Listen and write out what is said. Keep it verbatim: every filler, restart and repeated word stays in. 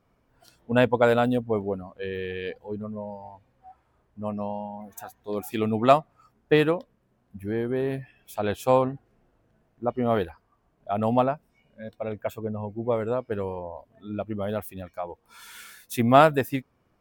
una época del año, pues bueno, eh, hoy no nos no, no, está todo el cielo nublado, pero llueve, sale el sol, la primavera, anómala, eh, para el caso que nos ocupa, ¿verdad? Pero la primavera al fin y al cabo. Sin más, decir